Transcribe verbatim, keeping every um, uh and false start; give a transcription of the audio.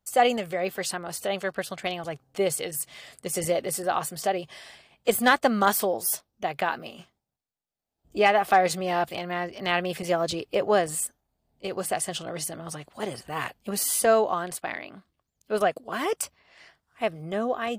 studying the very first time I was studying for personal training, I was like, this is, this is it. This is an awesome study. It's not the muscles that got me. Yeah, that fires me up, the anatomy, physiology. It was, it was that central nervous system. I was like, what is that? It was so awe-inspiring. It was like, what? I have no idea